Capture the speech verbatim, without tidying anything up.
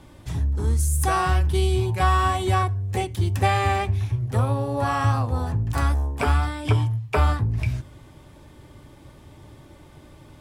うさぎがやってきてドアを